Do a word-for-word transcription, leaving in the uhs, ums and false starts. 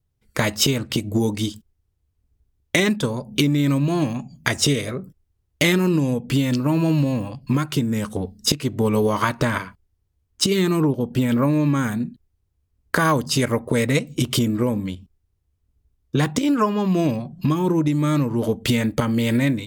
kacel ki gwogi. Ento i nino mo acel en onongo pien romo mo ma kineko ci kibolo woko ata, ci en oruko pien romo man ka ocito kwede i kin romi. Latin romo mo ma orudi man oruko pien pa mineni